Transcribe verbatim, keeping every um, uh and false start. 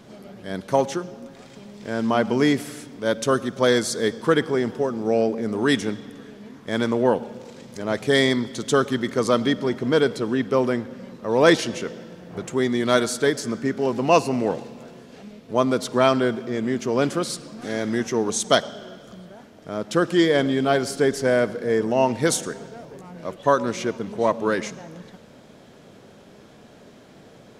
and culture, and my belief that Turkey plays a critically important role in the region and in the world. And I came to Turkey because I'm deeply committed to rebuilding a relationship between the United States and the people of the Muslim world, one that's grounded in mutual interest and mutual respect. Uh, Turkey and the United States have a long history of partnership and cooperation.